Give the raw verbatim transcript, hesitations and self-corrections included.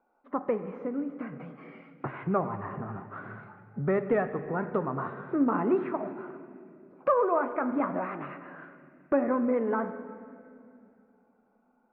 Papeles, en un instante. No, Ana, no, no. Vete a tu cuarto, mamá. Mal hijo. Tú lo has cambiado, Ana. Pero me las